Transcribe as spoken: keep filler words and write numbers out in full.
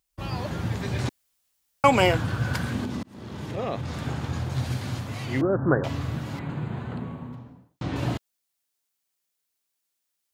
Oh man. Oh. U S mail.